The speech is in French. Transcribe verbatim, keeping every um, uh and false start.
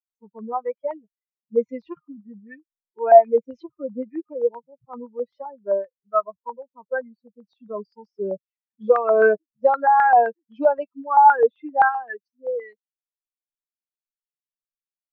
je m'entends bien avec elle. Mais c'est sûr qu'au début, ouais, mais c'est sûr qu'au début, quand il rencontre un nouveau chien, il va, il va avoir tendance un peu à lui sauter dessus dans le sens, euh, genre, euh, viens là, euh, joue avec moi, euh, je suis là, euh, tu sais.